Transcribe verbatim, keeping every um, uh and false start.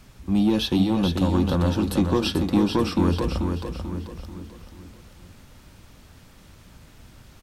Mila seiehun eta hogeita hemezortziko setioko suetena.